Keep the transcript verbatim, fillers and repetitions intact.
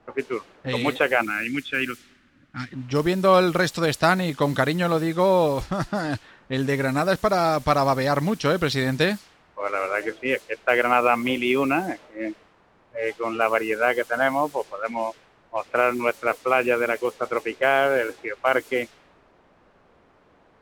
Capitur, con eh, muchas ganas y mucha ilusión. Yo viendo el resto de stand y con cariño lo digo, el de Granada es para, para babear mucho, ¿eh, presidente? Pues la verdad que sí, es que esta Granada mil y una, es que eh, con la variedad que tenemos, pues podemos mostrar nuestras playas de la costa tropical, el geoparque